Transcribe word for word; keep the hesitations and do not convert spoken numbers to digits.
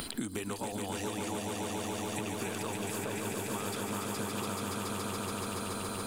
U bent nog allemaal heel jong en u werkt allemaal veel.